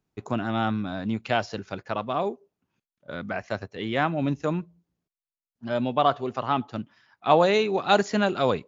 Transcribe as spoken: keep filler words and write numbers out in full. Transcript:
يكون أمام نيوكاسل في الكاراباو بعد ثلاثة أيام، ومن ثم مباراة وولفرهامبتون أوي وأرسنال أوي.